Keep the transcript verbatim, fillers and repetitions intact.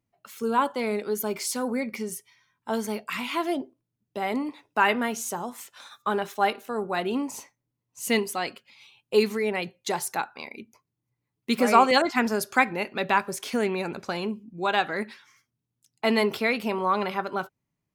flew out there, and it was like so weird because I was like, I haven't been by myself on a flight for weddings since like Avery and I just got married. Because right. all the other times I was pregnant, my back was killing me on the plane, whatever. And then Carrie came along and I haven't left